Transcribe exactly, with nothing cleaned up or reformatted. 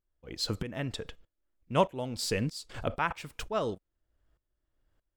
boys have been entered. Not long since, a batch of twelve